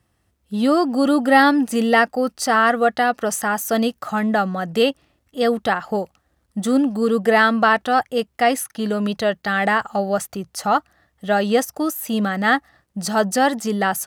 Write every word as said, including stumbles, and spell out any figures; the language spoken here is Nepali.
यो गुरुग्राम जिल्लाको चारवटा प्रशासनिक खण्डमध्ये एउटा हो जुन गुरुग्रामबाट एक्काइस किलोमिटर टाढा अवस्थित छ र यसको सिमाना झज्जर जिल्लासँग छ।